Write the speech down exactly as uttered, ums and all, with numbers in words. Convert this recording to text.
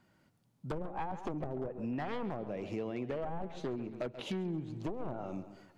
They don't ask them by what name are they healing. They actually accuse them